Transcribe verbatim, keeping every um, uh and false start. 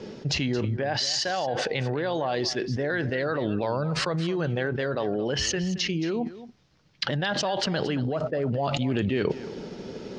to your best self and realize that they're there to learn from you and they're there to listen to you. And that's ultimately what they want you to do.